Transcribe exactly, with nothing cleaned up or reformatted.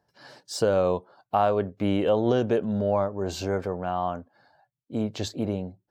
So I would be a little bit more reserved around eat, just eating